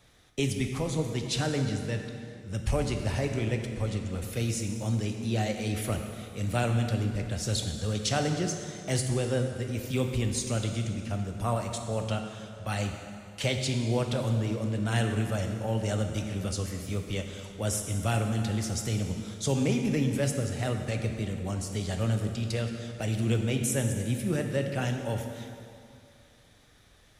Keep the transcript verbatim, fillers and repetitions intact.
It's because of the challenges that the project, the hydroelectric project, were facing on the E I A front, environmental impact assessment. There were challenges as to whether the Ethiopian strategy to become the power exporter by catching water on the on the Nile River and all the other big rivers of Ethiopia was environmentally sustainable. So maybe the investors held back a bit at one stage. I don't have the details, but it would have made sense that if you had that kind of